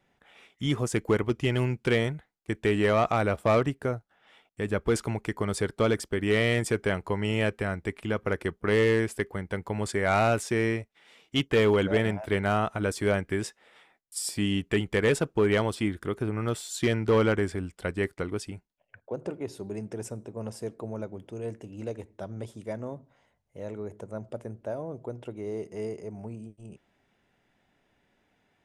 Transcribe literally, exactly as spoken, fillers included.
Y José Cuervo tiene un tren que te lleva a la fábrica y allá puedes como que conocer toda la experiencia, te dan comida, te dan tequila para que pruebes, te cuentan cómo se hace y te devuelven en tren a, a la ciudad. Entonces, si te interesa, podríamos ir. Creo que son unos cien dólares el trayecto, algo así. Encuentro que es súper interesante conocer cómo la cultura del tequila, que es tan mexicano, es algo que está tan patentado. Encuentro que es, es muy